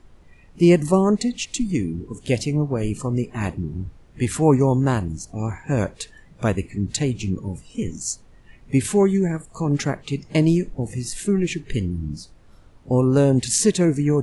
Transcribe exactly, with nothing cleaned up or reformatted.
The advantage to you of getting away from the Admiral before your mans are hurt by the contagion of his, before you have contracted any of his foolish opinions, or learned to sit over your